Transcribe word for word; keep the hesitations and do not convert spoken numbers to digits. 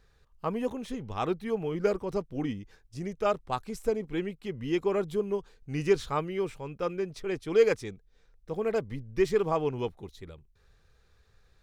আমি যখন সেই ভারতীয় মহিলার কথা পড়ি যিনি তাঁর পাকিস্তানি প্রেমিককে বিয়ে করার জন্য নিজের স্বামী ও সন্তানদের ছেড়ে চলে গেছেন, তখন একটা বিদ্বেষের ভাব অনুভব করছিলাম।